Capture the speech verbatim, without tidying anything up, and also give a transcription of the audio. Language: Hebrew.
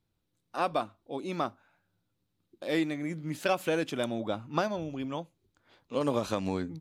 אבא או אמא, נגיד נשרף לילד שלהם ההוגה, מה הם אומרים לו? לא נורא חמוד.